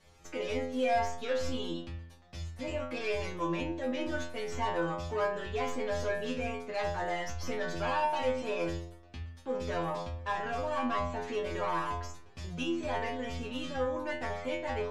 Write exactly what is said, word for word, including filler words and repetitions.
Creencias, yo sí. Creo que en el momento menos pensado, cuando ya se nos olvide, trámpalas, se nos va a aparecer. Punto. Arroba Amanza Figueroa. Dice haber recibido una tarjeta de